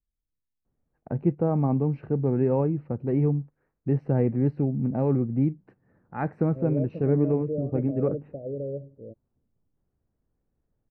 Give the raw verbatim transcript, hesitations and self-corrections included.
اكيد طبعا ما عندهمش خبره بالاي اي، فتلاقيهم لسه هيدرسوا من اول وجديد، عكس مثلا من للاسف الشباب اللي هم الموضوع لسه خد متخرجين مناظر دلوقتي. تعبيرية وحشة يعني.